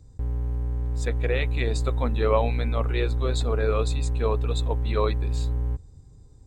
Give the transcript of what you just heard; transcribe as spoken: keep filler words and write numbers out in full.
Se cree que esto conlleva un menor riesgo de sobredosis que otros opioides.